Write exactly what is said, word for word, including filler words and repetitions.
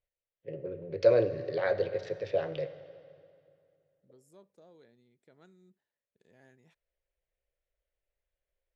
ب بتمن العقد اللي كانت الست فيه عاملاه. بالضبط آه، ويعني كمان يعني